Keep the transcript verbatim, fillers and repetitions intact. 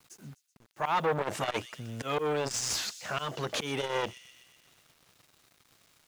problem with like those complicated